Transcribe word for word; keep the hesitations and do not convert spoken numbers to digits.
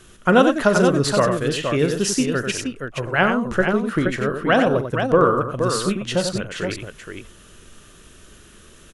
Another cousin of the starfish is the sea urchin, a round, prickly creature rather like the burr of the sweet chestnut tree.